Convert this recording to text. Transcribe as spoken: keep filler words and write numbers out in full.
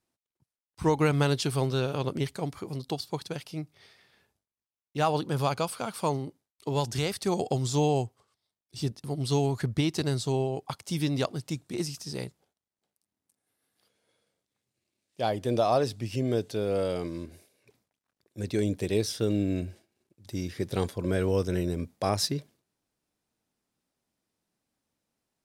programmanager van, de, van het Meerkamp, van de topsportwerking. Ja, wat ik me vaak afvraag van, wat drijft jou om zo, om zo gebeten en zo actief in die atletiek bezig te zijn? Ja, ik denk dat alles begint met, uh, met je interesse die getransformeerd worden in een passie.